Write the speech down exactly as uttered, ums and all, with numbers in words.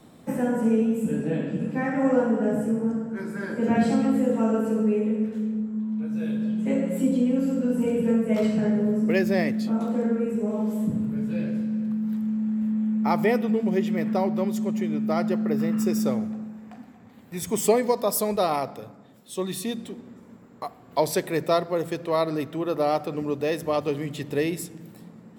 Santos Reis. Presente. Ricardo Rolando da Silva. Presente. Sebastião Venceslau da Silveira. Presente. Sidnilson dos Reis Donizete Cardoso. Presente. Walter Luiz Lopes. Presente. Havendo número regimental, damos continuidade à presente sessão. Discussão e votação da ata. Solicito ao secretário para efetuar a leitura da ata número dez barra dois mil e vinte e três,